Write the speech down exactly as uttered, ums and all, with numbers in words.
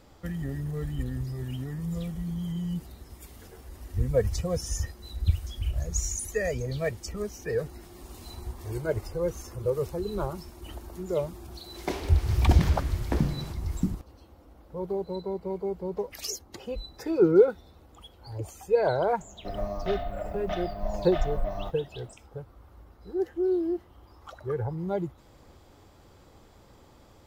열마리 열마리 열마리 열마리 채웠어. 아싸 열마리 채웠어요. 열마리 채웠어. 너도 살림나? 힘들어. 도도 도도 도도 도도 히트. 아싸 좋다 좋다 좋다 좋다. 우후 열한 마리.